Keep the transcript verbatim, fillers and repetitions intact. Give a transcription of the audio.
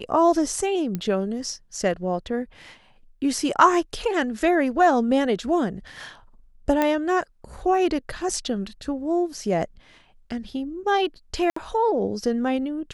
"All the same, Jonas," said Walter, "you see I can very well manage one, but I am not quite accustomed to wolves yet, and he might tear holes in my new